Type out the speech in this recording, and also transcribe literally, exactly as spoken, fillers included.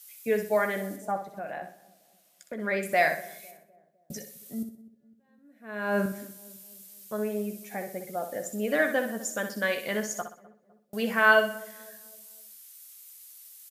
He was born in South Dakota and raised there. Have, let me try to think about this. Neither of them have spent a night in a stall. We have